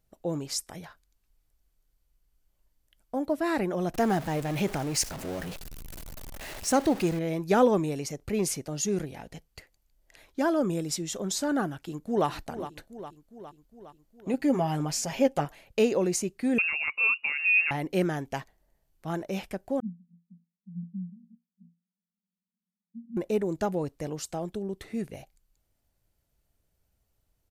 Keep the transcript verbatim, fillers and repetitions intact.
Omistaja. Onko väärin olla tämän päivän Heta Niskavuori? Satukirjojen jalomieliset prinssit on syrjäytetty. Jalomielisyys on sananakin kulahtanut. Nykymaailmassa Heta ei olisi kylään emäntä, vaan ehkä kon edun tavoittelusta on tullut hyve.